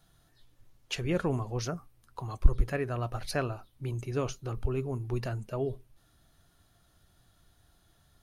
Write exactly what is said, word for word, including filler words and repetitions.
Xavier Romagosa, com a propietari de la parcel·la vint-i-dos del polígon vuitanta-u.